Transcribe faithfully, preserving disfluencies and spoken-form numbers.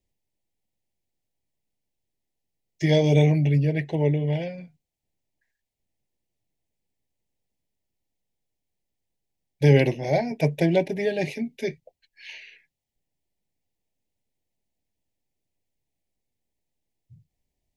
Te iba a donar un riñón, es como lo más. ¿De verdad? ¿Tanta plata tiene la gente?